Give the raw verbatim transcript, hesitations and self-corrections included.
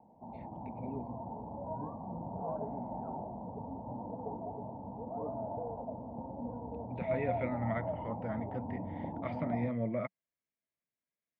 دي حقيقة فعلا، أنا معاك في الحوار ده يعني بجد. أحسن أيام والله.